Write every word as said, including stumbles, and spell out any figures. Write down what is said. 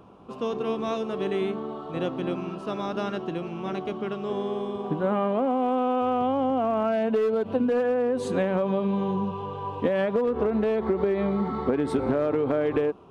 സ്തോത്രവുമാകുന്ന ബലി നിരപ്പിലും സമാധാനത്തിലും അണയ്ക്കപ്പെടുന്നു. പിതാവായ ദൈവത്തിന്റെ സ്നേഹവും ഏകപുത്രന്റെ കൃപയും പരിശുദ്ധ റൂഹായുടെ